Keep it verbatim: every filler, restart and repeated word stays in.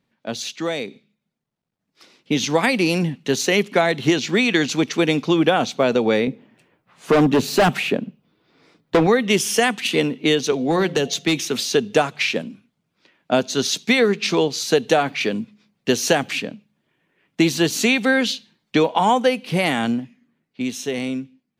astray. He's writing to safeguard his readers, which would include us, by the way, from deception. The word deception is a word that speaks of seduction. Uh, it's a spiritual seduction, deception. These deceivers do all they can, he's saying,